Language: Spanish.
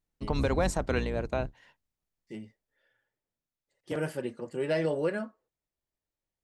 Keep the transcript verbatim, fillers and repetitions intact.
Sí, Con sí, vergüenza, pero en libertad. sí. ¿Qué preferís? ¿Construir algo bueno